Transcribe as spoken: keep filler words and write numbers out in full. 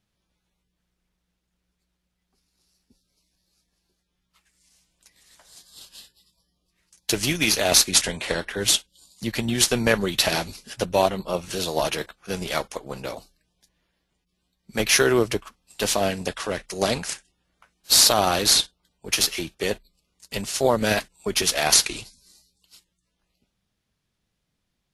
To view these ASCII string characters, you can use the Memory tab at the bottom of VisiLogic within the Output window. Make sure to have de defined the correct length, size, which is eight bit, and format, which is ASCII.